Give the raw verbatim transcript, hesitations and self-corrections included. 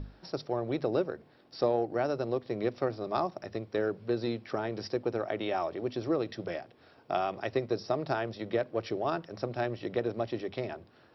us for, and we delivered. So rather than looking gift horse in the mouth, I think they're busy trying to stick with their ideology, which is really too bad. Um, I think that sometimes you get what you want, and sometimes you get as much as you can.